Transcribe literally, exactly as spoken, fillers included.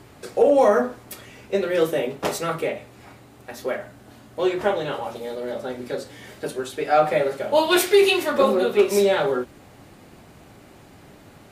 Or, in The Real Thing, it's not gay. I swear. Well, you're probably not watching it in The Real Thing because because we're spe- okay, let's go. Well, we're speaking for both we're, movies. Yeah, we're...